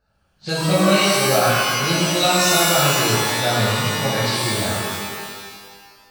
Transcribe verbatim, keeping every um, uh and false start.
जोंथारनाय एबा रिंग्लांसा बाहागो जानायनि गनायथि गैया।